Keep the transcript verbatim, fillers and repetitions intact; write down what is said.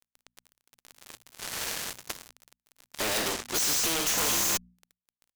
And this is scene twenty.